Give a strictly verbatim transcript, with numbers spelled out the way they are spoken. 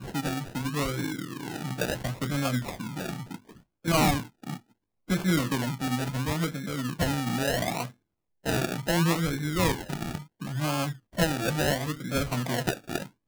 是在是在我们的黄色圣诞节这样子。那这是有个东西，我们很多会点的雨风雨啊，呃，风车可以是热的，然后泡雨的话会点在韩国海边。